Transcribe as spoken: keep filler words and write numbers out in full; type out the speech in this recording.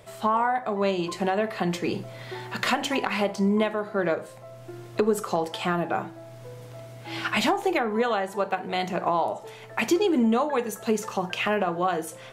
far away to another country, a country I had never heard of. It was called Canada. I don't think I realized what that meant at all. I didn't even know where this place called Canada was.